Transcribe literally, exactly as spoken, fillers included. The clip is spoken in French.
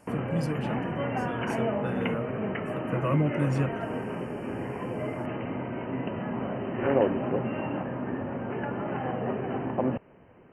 Ça fait plaisir, j'adore. Ça, ça, fait, ça fait vraiment plaisir. Alors,